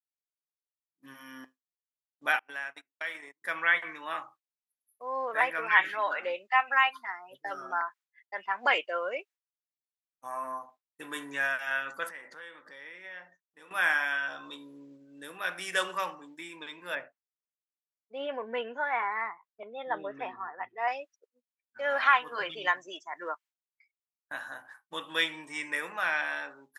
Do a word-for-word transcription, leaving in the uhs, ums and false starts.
Ừm, bạn là định bay đến Cam Ranh, đúng không? Ừ, bay từ Hà Nội đến Cam Ranh này, tầm, à, tầm tháng bảy tới. Ờ, thì mình, à, có thể thuê một cái nếu mà mình nếu mà đi đông không? Mình đi mấy người? Đi một mình thôi à, thế nên là Đi mới một phải mình. hỏi bạn đây, chứ À, hai một người thì mình. làm gì chả được. Một mình thì nếu mà